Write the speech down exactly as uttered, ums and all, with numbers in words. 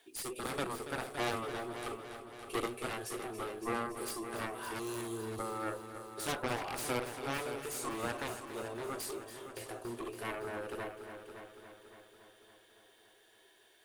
Se quieren venir para acá, obviamente quieren quedarse con el blog, su trabajando, o sea, como hacer nuevamente su vida acá, pero algo así está complicado, la verdad.